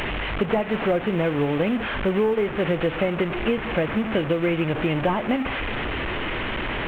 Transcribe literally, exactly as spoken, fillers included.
The judges wrote in their ruling, the rule is that a defendant is present, so the reading of the indictment,